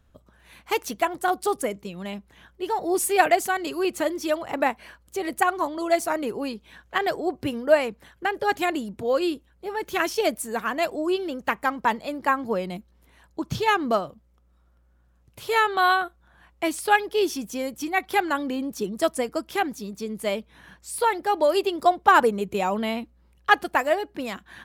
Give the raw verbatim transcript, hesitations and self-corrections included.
迄一工走足侪场呢。你讲吴思瑶咧选立委，陈前诶，不，即个张宏禄咧选立委，咱的吴秉瑞，咱都要听李博义，你要听谢子涵咧，吴英玲逐工办演讲会呢，有忝无？忝啊！诶，选举是真真正欠人人情，足侪佫欠钱真侪，选阁无一定讲百面一条呢。啊，都逐个要拼，